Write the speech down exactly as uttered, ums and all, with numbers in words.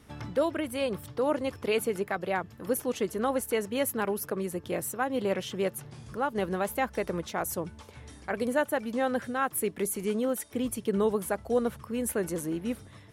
Добрый день! Вторник, третьего декабря. Вы слушаете новости эс би эс на русском языке. С вами Лера Швец. Главное в новостях к этому часу. Организация Объединенных Наций присоединилась к критике новых законов в Квинсленде, заявив,